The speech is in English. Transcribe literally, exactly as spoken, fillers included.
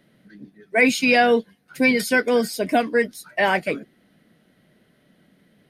Ratio between the circle's circumference. Uh, okay.